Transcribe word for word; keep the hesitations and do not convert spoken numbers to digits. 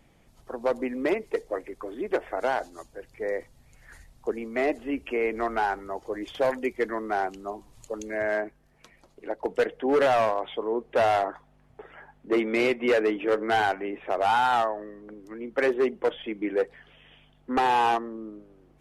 Probabilmente qualche cosina faranno, perché con i mezzi che non hanno, con i soldi che non hanno, con eh, la copertura assoluta dei media, dei giornali, sarà un, un'impresa impossibile, ma mh,